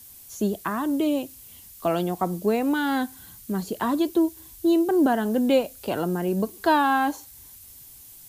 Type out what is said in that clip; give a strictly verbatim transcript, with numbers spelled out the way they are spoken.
Si Ade. Kalau nyokap gue mah masih aja tuh nyimpen barang gede kayak lemari bekas.